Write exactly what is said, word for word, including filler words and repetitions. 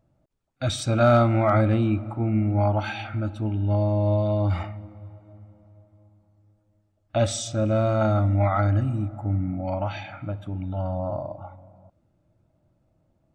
السلام عليكم ورحمة الله. السلام عليكم ورحمة الله.